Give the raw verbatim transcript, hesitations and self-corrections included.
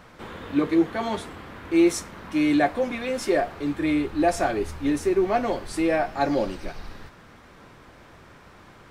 Lo que buscamos es que la convivencia entre las aves y el ser humano sea armónica.